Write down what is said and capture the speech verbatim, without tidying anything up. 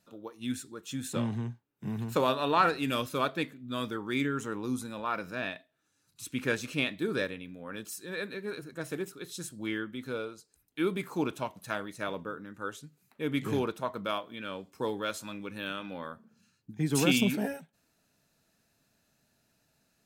what you what you saw. Mm-hmm. Mm-hmm. So a, a lot of, you know, so I think, you know, the readers are losing a lot of that just because you can't do that anymore. And it's, and, and, like I said, it's it's just weird because it would be cool to talk to Tyrese Halliburton in person. It would be cool yeah. to talk about, you know, pro wrestling with him or. He's a T- wrestling fan?